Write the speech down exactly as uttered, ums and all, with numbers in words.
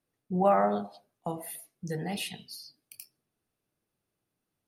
World of the Nations.